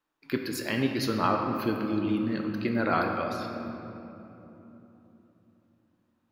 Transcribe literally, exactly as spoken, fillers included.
gibt es einige Sonaten für Violine und Generalbass.